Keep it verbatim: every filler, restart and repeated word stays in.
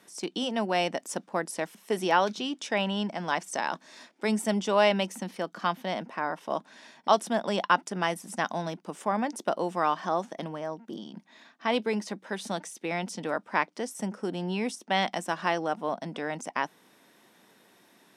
to eat in a way that supports their physiology, training, and lifestyle, brings them joy, and makes them feel confident and powerful. Ultimately optimizes not only performance, but overall health and well-being. Heidi brings her personal experience into her practice, including years spent as a high-level endurance athlete.